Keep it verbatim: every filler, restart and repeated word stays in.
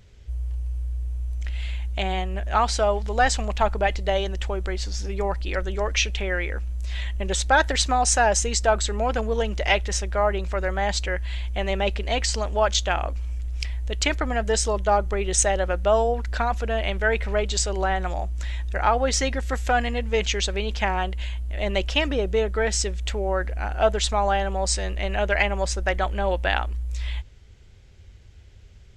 And also, the last one we'll talk about today in the toy breeds is the Yorkie, or the Yorkshire Terrier. And despite their small size, these dogs are more than willing to act as a guardian for their master, and they make an excellent watchdog. The temperament of this little dog breed is that of a bold, confident, and very courageous little animal. They're always eager for fun and adventures of any kind, and they can be a bit aggressive toward uh, other small animals and, and other animals that they don't know about.